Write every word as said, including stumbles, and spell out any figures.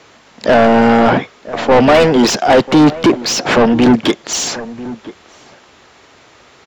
Uh, for mine is I T tips from Bill Gates.